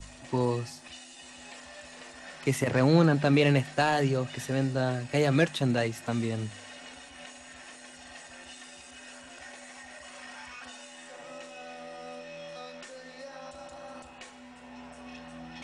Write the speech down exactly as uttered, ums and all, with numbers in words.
Pues, que se reúnan también en estadios, que se venda, que haya merchandise también.